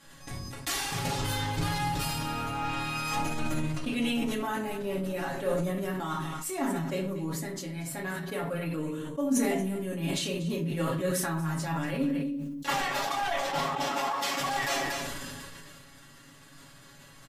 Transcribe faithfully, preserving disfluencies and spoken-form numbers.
ဒီကနေ့မြန်မာနိုင်ငံကြီးအတော်များများမှာဆရာနာသိမ်းမှုကိုဆန့်ကျင်တဲ့ဆန္ဒပြပွဲတွေကိုပုံစံမျိုးမျိုးနဲ့အရှိန်မြင့်ပြီးတော့လှုပ်ဆောင်လာကြပါတယ်